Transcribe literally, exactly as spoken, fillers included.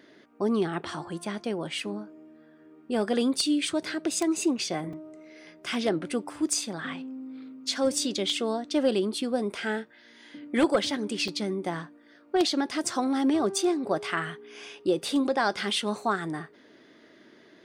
我女儿跑回家对我说，有个邻居说他不相信神，她忍不住哭起来，抽泣着说，这位邻居问她，如果上帝是真的，为什么他从来没有见过他，也听不到他说话呢？